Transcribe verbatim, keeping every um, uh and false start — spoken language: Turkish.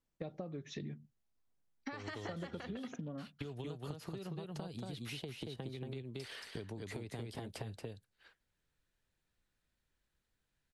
Fiyatlar da yükseliyor. Doğru, Sen de katılıyor musun bana? Yo, buna, Yo, buna katılıyorum. Hatta, hatta ilginç bir şey. şey. Geçen gün bir, bir bu, bu köyden kente